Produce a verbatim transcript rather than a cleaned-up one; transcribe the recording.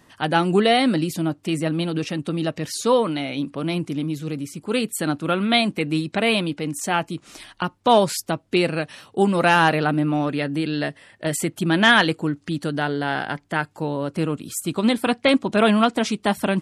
Ad Angoulême, lì sono attesi almeno duecentomila persone, imponenti le misure di sicurezza naturalmente, dei premi pensati apposta per onorare la memoria del eh, settimanale colpito dall'attacco terroristico. Nel frattempo però in un'altra città francese